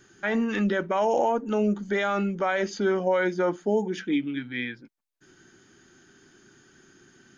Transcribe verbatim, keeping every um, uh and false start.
Allein in der Bauordnung wären weiße Häuser vorgeschrieben gewesen.